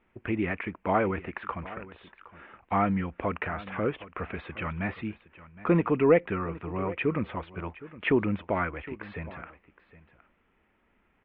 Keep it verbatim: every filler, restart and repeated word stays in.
Pediatric Bioethics Conference. I'm your podcast host, Professor John Massey, Clinical Director of the Royal Children's Hospital Children's Bioethics Centre.